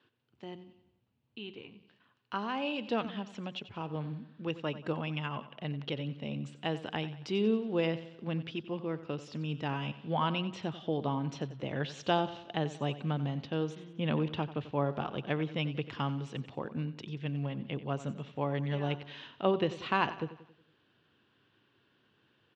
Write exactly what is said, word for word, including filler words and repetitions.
than eating. I don't have so much a problem with like going out and getting things as I do with when people who are close to me die, wanting to hold on to their stuff as like mementos. You know, we've talked before about like everything becomes important even when it wasn't before. And you're Yeah. like, oh, this hat, that